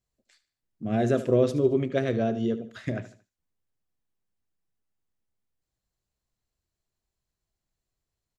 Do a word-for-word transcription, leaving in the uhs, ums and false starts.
Mas a próxima eu vou me encarregar de ir acompanhar.